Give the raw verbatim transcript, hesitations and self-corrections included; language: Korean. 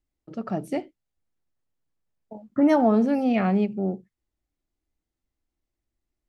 어떡하지? 어, 그냥 원숭이 아니고